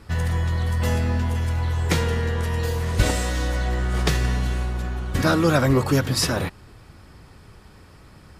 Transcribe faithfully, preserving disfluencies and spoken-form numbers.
Da allora vengo qui a pensare.